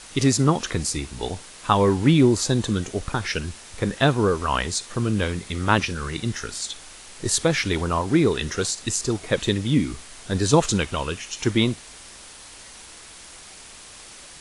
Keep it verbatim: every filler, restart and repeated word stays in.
It is not conceivable how a real sentiment or passion can ever arise from a known imaginary interest, especially when our real interest is still kept in view and is often acknowledged to be